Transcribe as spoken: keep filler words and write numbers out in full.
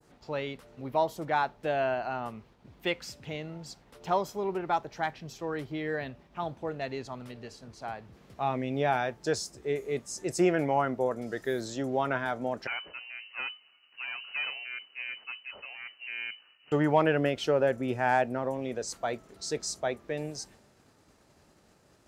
plate. We've also got the um, fixed pins. Tell us a little bit about the traction story here and how important that is on the mid-distance side. I mean, yeah, it just it, it's it's even more important because you want to have more traction. So we wanted to make sure that we had not only the spike six spike pins,